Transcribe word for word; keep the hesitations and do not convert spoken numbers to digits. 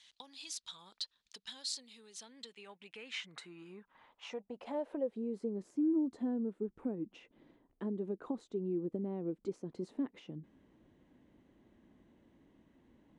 On his part, the person who is under the obligation to you should be careful of using a single term of reproach and of accosting you with an air of dissatisfaction.